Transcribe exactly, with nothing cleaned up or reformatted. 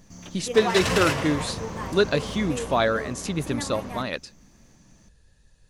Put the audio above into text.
He spitted a third goose, lit a huge fire, and seated himself by it.